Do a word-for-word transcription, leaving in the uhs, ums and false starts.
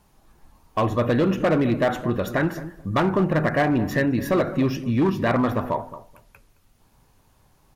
Els batallons paramilitars protestants van contraatacar amb incendis selectius i ús d'armes de foc.